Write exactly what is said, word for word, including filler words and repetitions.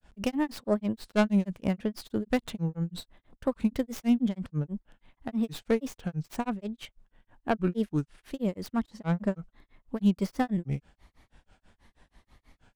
Again I saw him standing at the entrance to the betting rooms, talking to the same gentleman, and his face turned savage, I believe with fear as much as anger, when he discerned me.